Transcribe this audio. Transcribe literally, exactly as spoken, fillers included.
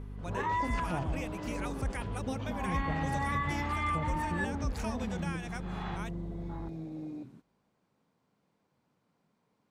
มาได้สมาร์ทเรียนอีกทีเอาสกัดแล้วบอลไม่ไปไหนโมสไคยิงสกัดบนเส้นแล้วก็เข้าไปจนได้นะครับ